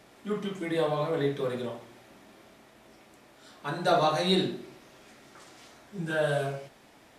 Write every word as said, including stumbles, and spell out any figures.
YouTube வீடியோவாக வெளியிட்டு வருகிறோம். அந்த வகையில் இந்த